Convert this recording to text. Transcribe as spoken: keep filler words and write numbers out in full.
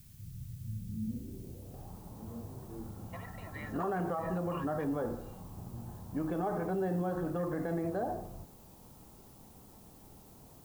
No, I am talking about not invoice. You cannot return the invoice without returning the